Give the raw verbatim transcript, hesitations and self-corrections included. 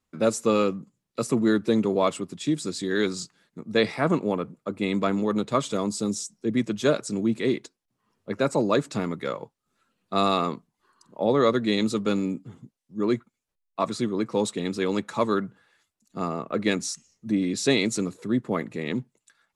That's the that's the weird thing to watch with the Chiefs this year is they haven't won a, a game by more than a touchdown since they beat the Jets in week eight. Like, that's a lifetime ago. Um, all their other games have been really, obviously really close games. They only covered uh, against the Saints in a three-point game.